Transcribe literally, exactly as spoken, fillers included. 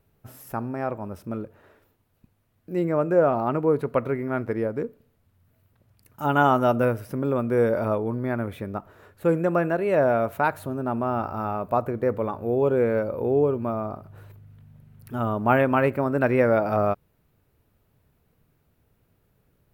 செம்மையாக இருக்கும் அந்த ஸ்மெல். நீங்கள் வந்து அனுபவிச்சப்பட்டிருக்கீங்களான்னு தெரியாது, ஆனால் அந்த அந்த ஸ்மெல் வந்து உண்மையான விஷயந்தான். ஸோ இந்த மாதிரி நிறைய ஃபேக்ட்ஸ் வந்து நம்ம பார்த்துக்கிட்டே போகலாம். ஒவ்வொரு ஒவ்வொரு ம மழை மழைக்கும் வந்து நிறைய